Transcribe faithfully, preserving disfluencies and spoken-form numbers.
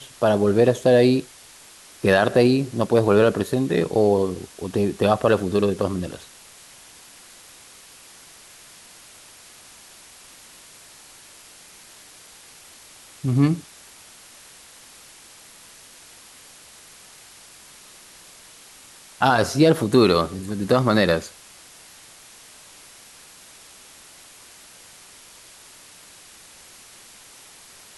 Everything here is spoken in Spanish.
para volver a estar ahí, quedarte ahí, no puedes volver al presente o, o te, te vas para el futuro de todas maneras. Ujú. Ah, sí, al futuro, de, de todas maneras.